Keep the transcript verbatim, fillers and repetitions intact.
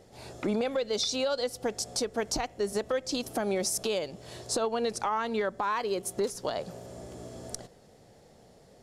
Remember, the shield is pr to protect the zipper teeth from your skin. So when it's on your body, it's this way.